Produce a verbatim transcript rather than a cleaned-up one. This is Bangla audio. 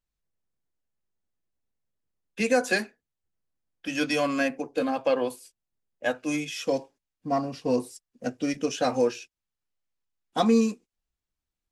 ঠিক আছে, তুই যদি অন্যায় করতে না পারোস, এতই সৎ মানুষ হোস, এতই তো সাহস, আমি